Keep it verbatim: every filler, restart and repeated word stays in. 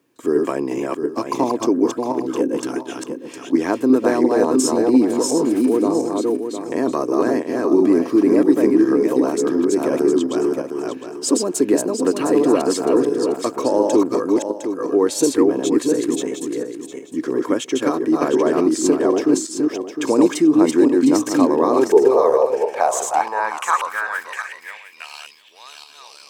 Very by name, a call to work will get a touch. We have them available on C D for only four dollars. And by the way, we'll be including everything you heard the last two together as well. So once again, the title to ask for is A Call to Work, or simply mention it. You can request your copy by writing the twenty-two hundred East Colorado Boulevard, Pasadena, California.